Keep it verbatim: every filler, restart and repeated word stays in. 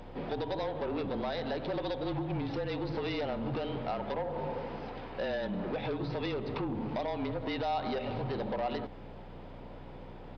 qodobada oo farway badnaayeen laakiin labada qodob ugu miisaan ay ugu sameeyaan bugan aan qoro ee waxay ugu sameeyeen ku anoo mihnadayda iyo xirfadayda qoraalid